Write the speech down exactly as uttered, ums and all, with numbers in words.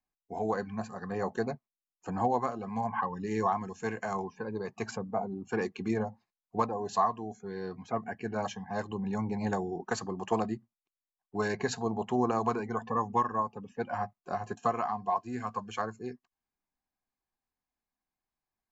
وهو ابن ناس اغنياء وكده. فان هو بقى لمهم حواليه وعملوا فرقه، والفرقه دي بقت تكسب بقى الفرق الكبيره، وبداوا يصعدوا في مسابقه كده عشان هياخدوا مليون جنيه لو كسبوا البطوله دي. وكسبوا البطوله وبدا يجي له احتراف بره. طب الفرقه هت... هتتفرق عن بعضيها، طب مش عارف ايه.